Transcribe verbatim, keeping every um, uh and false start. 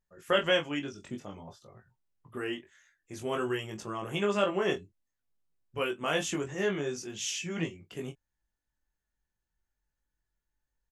Right, Fred VanVleet is a two-time All-Star. Great. He's won a ring in Toronto. He knows how to win. But my issue with him is is shooting. Can he